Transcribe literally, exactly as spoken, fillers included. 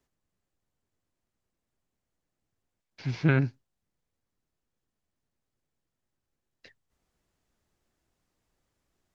哼，